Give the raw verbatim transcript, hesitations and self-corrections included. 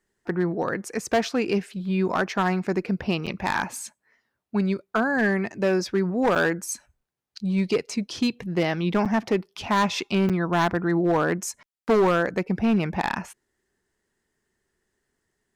rewards, especially if you are trying for the companion pass. When you earn those rewards, you get to keep them. You don't have to cash in your rapid rewards for the companion pass.